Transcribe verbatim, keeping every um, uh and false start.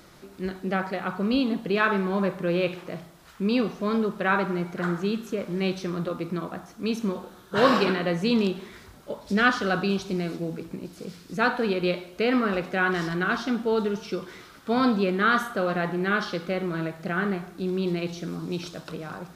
Dakle, ako mi ne prijavimo ove projekte, mi u Fondu pravedne tranzicije nećemo dobiti novac. Mi smo ovdje na razini naše Labinštine gubitnici. Zato jer je termoelektrana na našem području, fond je nastao radi naše termoelektrane i mi nećemo ništa prijaviti.